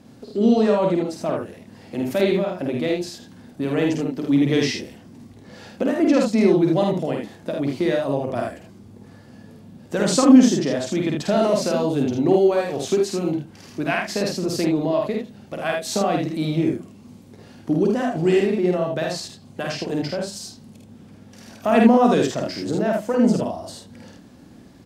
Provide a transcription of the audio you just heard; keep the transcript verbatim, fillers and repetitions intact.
all the arguments thoroughly in favour and against the arrangement that we negotiate. But let me just deal with one point that we hear a lot about. There are some who suggest we could turn ourselves into Norway or Switzerland with access to the single market, but outside the E U. But would that really be in our best national interests? I admire those countries, and they're friends of ours.